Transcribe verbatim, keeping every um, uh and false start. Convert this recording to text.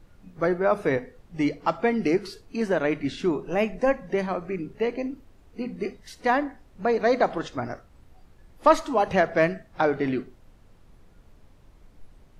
by way of a, the appendix is a right issue. Like that they have been taken the, the stand by right approach manner. First what happened, I will tell you.